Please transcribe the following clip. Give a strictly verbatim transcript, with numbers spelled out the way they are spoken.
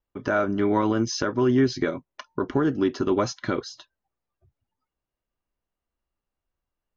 moved out of New Orleans several years ago, reportedly to the West Coast.